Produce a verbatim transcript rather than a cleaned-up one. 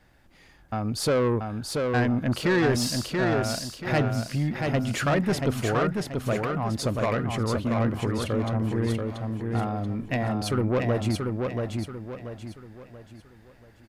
Um, so, um, so I'm, I'm curious. I'm curious. Uh, had you had, had you tried this before? Tried this before, like on some product you're working on before you started Tom and Jerry, um, and sort of what led you? Sort of what led you? Sort of what led you? Sort of what led you?